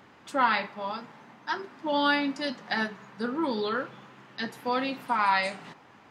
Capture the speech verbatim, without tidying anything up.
tripod and point it at the ruler at forty-five